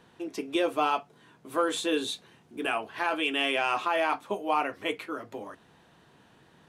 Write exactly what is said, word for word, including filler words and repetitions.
to give up versus, you know, having a uh, high output water maker aboard.